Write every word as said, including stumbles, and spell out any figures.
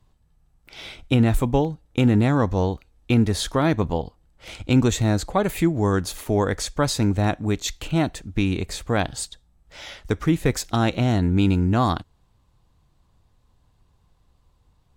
Ineffable, inenerrable, indescribable. English has quite a few words for expressing that which can't be expressed. The prefix in meaning not